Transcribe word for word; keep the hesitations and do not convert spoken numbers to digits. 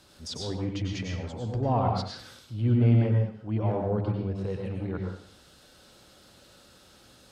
or YouTube channels or blogs, you name it, we are working with it, and we are